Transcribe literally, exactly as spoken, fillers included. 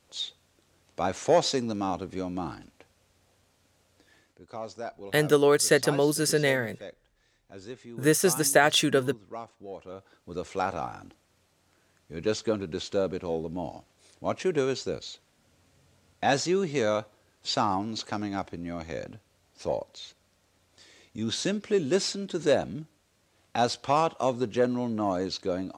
by forcing them out of your mind. Because that will and the Lord said to Moses and Aaron, as if you this is the statute of the rough water with a flat iron. You're just going to disturb it all the more. What you do is this. As you hear sounds coming up in your head, thoughts, you simply listen to them as part of the general noise going